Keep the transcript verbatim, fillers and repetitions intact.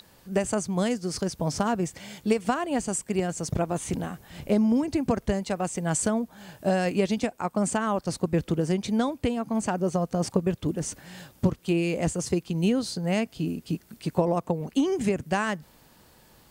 dessas mães, dos responsáveis, levarem essas crianças para vacinar. É muito importante a vacinação uh, e a gente alcançar altas coberturas. A gente não tem alcançado as altas coberturas, porque essas fake news, né, que, que, que colocam inverdade,